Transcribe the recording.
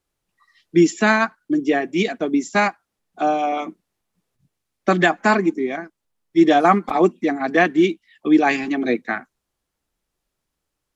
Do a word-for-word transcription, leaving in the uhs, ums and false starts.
bisa menjadi atau bisa uh, terdaftar gitu ya di dalam PAUD yang ada di wilayahnya mereka.